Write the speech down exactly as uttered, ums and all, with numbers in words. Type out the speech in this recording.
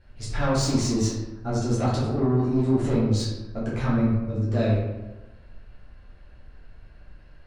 His power ceases, as does that of all evil things, at the coming of the day.